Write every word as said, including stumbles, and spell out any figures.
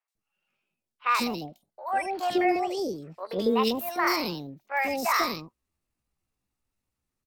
Habit or Kimberly will be next in line for a shot.